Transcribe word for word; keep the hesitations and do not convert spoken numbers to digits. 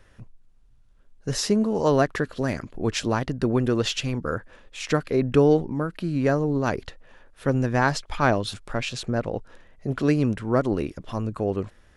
The single electric lamp which lighted the windowless chamber struck a dull, murky yellow light from the vast piles of precious metal, and gleamed ruddily upon the golden.